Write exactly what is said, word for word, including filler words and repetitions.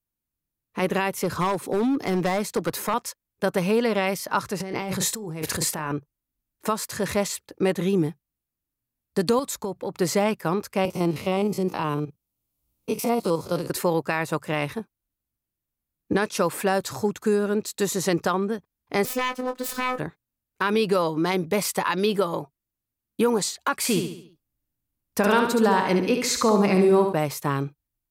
Hij draait zich half om en wijst op het vat dat de hele reis achter zijn eigen stoel heeft gestaan, vastgegespt met riemen. De doodskop op de zijkant kijkt hen grijnzend aan. Ik zei toch dat ik het voor elkaar zou krijgen? Nacho fluit goedkeurend tussen zijn tanden en slaat hem op de schouder. Amigo, mijn beste amigo. Jongens, actie! Tarantula en X komen er nu ook bij staan.